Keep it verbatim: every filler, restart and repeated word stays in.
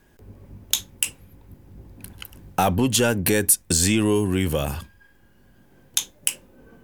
Abuja get zero river.